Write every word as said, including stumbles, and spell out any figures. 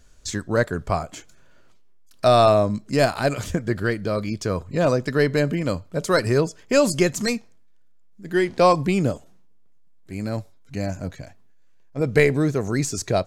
It's your record, Potch. Um, yeah, I don't. The Great Dog Ito. Yeah, like the Great Bambino. That's right, Hills. Hills gets me. The Great Dog Bino. Bino. Yeah, okay. I'm the Babe Ruth of Reese's Cup.